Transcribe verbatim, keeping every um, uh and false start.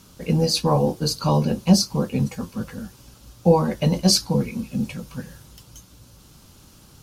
in this role is called an escort interpreter or an escorting interpreter.